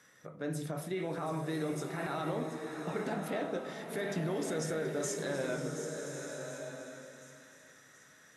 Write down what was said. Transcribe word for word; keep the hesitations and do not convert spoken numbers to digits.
wenn sie Verpflegung haben will und so, keine Ahnung. Und dann fährt, fährt die los, dass, dass äh,